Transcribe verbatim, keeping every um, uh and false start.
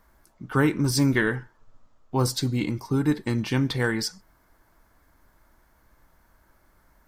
Great Mazinger was to be included in Jim Terry's